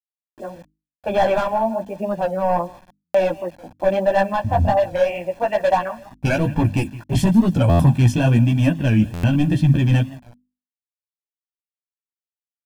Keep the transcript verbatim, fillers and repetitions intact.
que ya llevamos muchísimos años eh, pues, poniéndola en marcha a través de, después del verano. Claro, porque ese duro trabajo que es la vendimia tradicionalmente siempre viene a